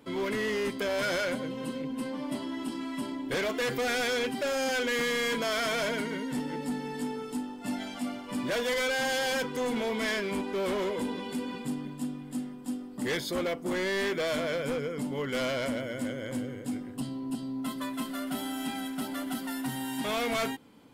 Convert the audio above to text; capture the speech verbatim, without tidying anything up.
bonita, pero te falta nena. Ya llegará tu momento que sola pueda volar.